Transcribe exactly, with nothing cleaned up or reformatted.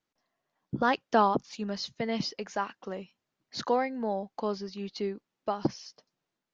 Like darts you must finish exactly; scoring more causes you to "bust".